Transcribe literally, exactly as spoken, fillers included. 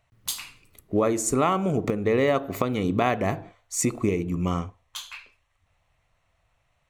Waislamu hupendelea kufanya ibada siku ya Ijumaa.